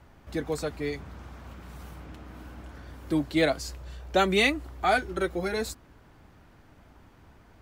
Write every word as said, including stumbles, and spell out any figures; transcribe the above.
cualquier cosa que tú quieras. También al recoger esto,